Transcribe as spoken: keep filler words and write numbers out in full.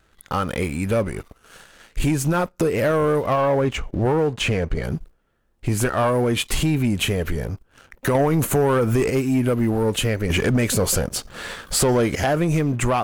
on A E W. He's not the R O H World Champion. He's the R O H T V Champion. Going for the A E W World Championship, it makes no sense. So, like, having him drop